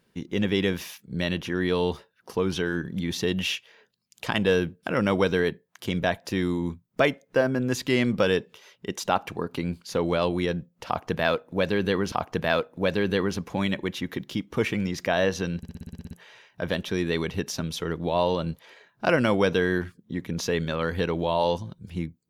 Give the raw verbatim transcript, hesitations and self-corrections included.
innovative managerial closer usage kind of, I don't know whether it came back to bite them in this game, but it it stopped working so well. We had talked about whether there was talked about whether there was a point at which you could keep pushing these guys and eventually they would hit some sort of wall. And I don't know whether you can say Miller hit a wall. He